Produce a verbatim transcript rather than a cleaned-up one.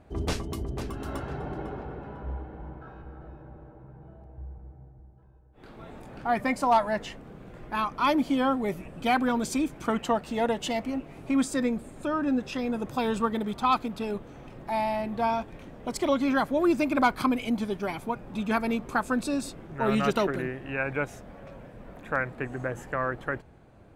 All right, thanks a lot, Rich. Now, I'm here with Gabriel Nassif, Pro Tour Kyoto champion. He was sitting third in the chain of the players we're going to be talking to. And uh, let's get a look at your draft. What were you thinking about coming into the draft? What did you have any preferences, no, or are you just open? Really. Yeah, just try and pick the best card. Try to